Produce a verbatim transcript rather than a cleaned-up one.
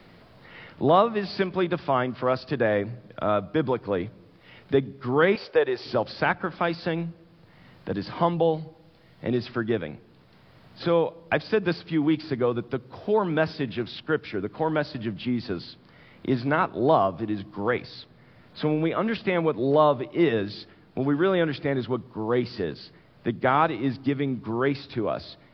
Love is simply defined for us today, uh, biblically, the grace that is self-sacrificing, that is humble, and is forgiving. So I've said this a few weeks ago that the core message of Scripture, the core message of Jesus, is not love, it is grace. So when we understand what love is, what we really understand is what grace is. That God is giving grace to us.